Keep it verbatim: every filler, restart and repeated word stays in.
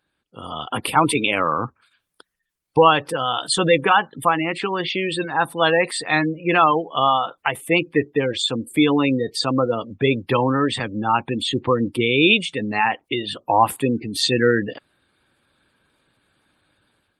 uh, accounting error. But uh, so they've got financial issues in athletics. And, you know, uh, I think that there's some feeling that some of the big donors have not been super engaged. And that is often considered